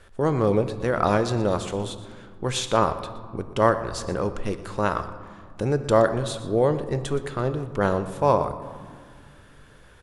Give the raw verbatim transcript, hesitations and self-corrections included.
For a moment their eyes and nostrils were stopped with darkness and opaque cloud. Then the darkness warmed into a kind of brown fog.